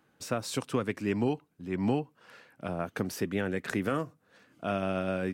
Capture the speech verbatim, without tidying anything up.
Ça, surtout avec les mots, les mots, euh, comme c'est bien l'écrivain. Euh,